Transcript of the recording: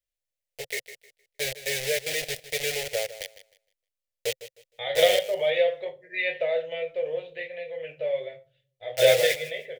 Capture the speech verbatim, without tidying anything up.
Exactly जिसके लिए लोग जाते हैं। आगरा में तो भाई आपको फिर ये ताजमहल तो रोज देखने को मिलता होगा, आप जाते हैं कि नहीं कभी?